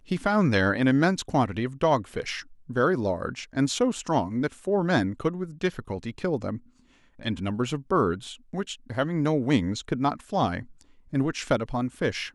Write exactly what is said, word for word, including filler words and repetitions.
He found there an immense quantity of dogfish, very large, and so strong that four men could with difficulty kill them, and numbers of birds, which, having no wings, could not fly, and which fed upon fish.